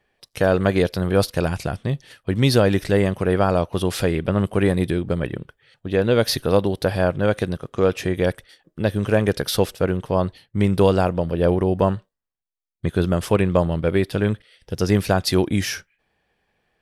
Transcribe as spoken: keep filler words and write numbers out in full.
kell megérteni, vagy azt kell átlátni, hogy mi zajlik le ilyenkor egy vállalkozó fejében, amikor ilyen időkbe megyünk. Ugye növekszik az adóteher, növekednek a költségek, nekünk rengeteg szoftverünk van, mind dollárban vagy euróban, miközben forintban van bevételünk, tehát az infláció is